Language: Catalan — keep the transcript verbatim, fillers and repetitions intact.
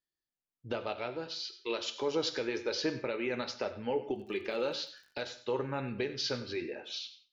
De vegades, les coses que des de sempre havien estat molt complicades es tornen ben senzilles.